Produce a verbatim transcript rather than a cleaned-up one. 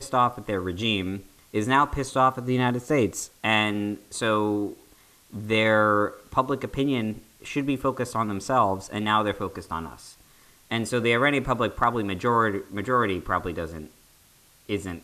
pissed off at their regime is now pissed off at the United States. And so their public opinion should be focused on themselves, and now they're focused on us. And so the Iranian public, probably majority, majority probably doesn't, isn't